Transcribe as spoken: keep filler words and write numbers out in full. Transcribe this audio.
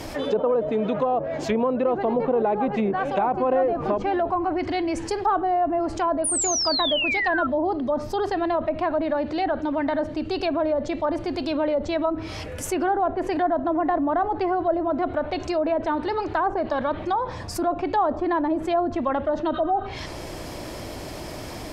जिते सिंधुक श्रीमंदिर सम्मुखें लगी लोक भितर निश्चित भाव में उत्साह देखुचे उत्कंठा देखुचे कहीं बहुत वर्षर से अपेक्षा कर रही रत्नभंडार स्थिति किभली अच्छी परिस्थिति किभली अच्छी शीघ्र अतिशीघ्र रत्नभंडार मरामती हो बोली प्रत्येक ओडिया चाहूले सहित रत्न सुरक्षित अच्छी ना नहीं से हूँ बड़ प्रश्न। तब